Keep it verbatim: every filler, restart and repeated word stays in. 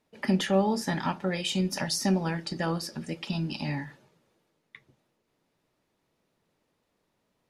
Controls and operations are similar to those of the King Air.